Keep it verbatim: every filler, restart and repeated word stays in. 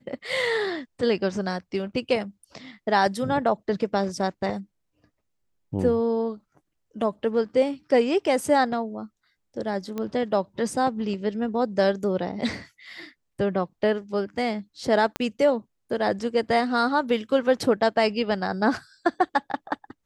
तो लेकर सुनाती हूँ, ठीक है। राजू ना डॉक्टर के पास जाता है। हम्म। तो डॉक्टर बोलते हैं कहिए कैसे आना हुआ। तो राजू बोलता है डॉक्टर साहब लीवर में बहुत दर्द हो रहा है। तो डॉक्टर बोलते हैं शराब पीते हो। तो राजू कहता है हाँ हाँ बिल्कुल, पर छोटा पैग ही बनाना।